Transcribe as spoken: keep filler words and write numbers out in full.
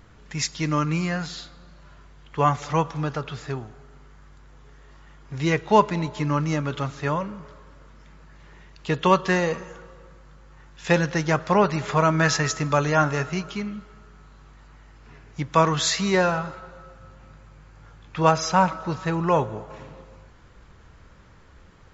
της κοινωνίας του ανθρώπου μετά του Θεού. Διεκόπην η κοινωνία με τον Θεό και τότε φαίνεται για πρώτη φορά μέσα στην Παλαιά Διαθήκη η παρουσία του ασάρχου Θεού Λόγου,